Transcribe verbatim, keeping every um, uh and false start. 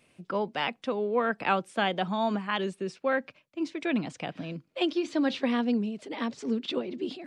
go back to work outside the home. How does this work? Thanks for joining us, Kathleen. Thank you so much for having me. It's an absolute joy to be here.